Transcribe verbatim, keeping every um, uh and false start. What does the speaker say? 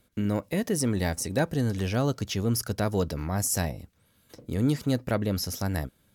Но эта земля всегда принадлежала кочевым скотоводам Маасай, и у них нет проблем со слонами.